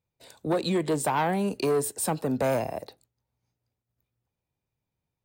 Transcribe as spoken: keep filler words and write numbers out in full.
What you're desiring is something bad.